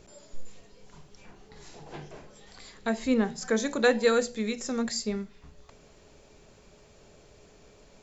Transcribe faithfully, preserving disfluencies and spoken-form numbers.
афина скажи куда делась певица максим